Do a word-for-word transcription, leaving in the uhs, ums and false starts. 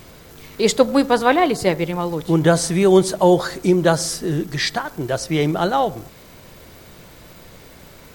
И чтобы мы позволяли себя перемолоть. Und dass wir uns auch ihm das gestatten, dass wir ihm erlauben.